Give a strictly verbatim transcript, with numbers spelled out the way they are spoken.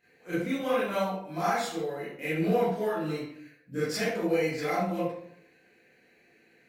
If you want to know my story, and more importantly, the takeaways that I'm going to